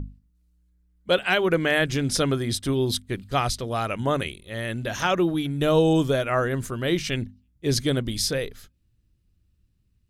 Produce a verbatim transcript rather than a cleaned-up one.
But I would imagine some of these tools could cost a lot of money. And how do we know that our information is going to be safe?